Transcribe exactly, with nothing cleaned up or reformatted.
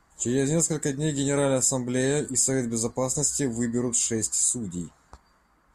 Через несколько дней Генеральная Ассамблея и Совет Безопасности выберут шесть судей.